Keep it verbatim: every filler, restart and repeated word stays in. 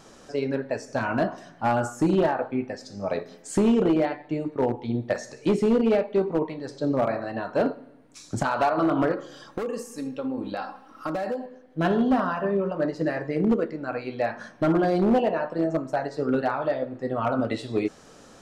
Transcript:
ചെയ്യുന്ന ഒരു ടെസ്റ്റ് ആണ് സി ആർ പി ടെസ്റ്റ് എന്ന് പറയും. C reactive protein test. ഈ സി റിയാക്റ്റീവ് പ്രോട്ടീൻ ടെസ്റ്റ് എന്ന് പറയുന്നതിനകത്ത് സാധാരണ നമ്മൾ ഒരു സിംറ്റമും ഇല്ല, അതായത് നല്ല ആരോഗ്യമുള്ള മനുഷ്യനായിരുന്നു, എന്ത് പറ്റിയെന്നറിയില്ല, നമ്മൾ ഇന്നലെ രാത്രി ഞാൻ സംസാരിച്ചുള്ളൂ, രാവിലെ ആയപ്പോഴത്തേനും ആൾ മരിച്ചുപോയി,